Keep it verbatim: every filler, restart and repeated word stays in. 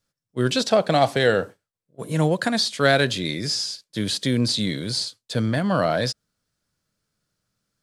We were just talking off air. You know, what kind of strategies do students use to memorize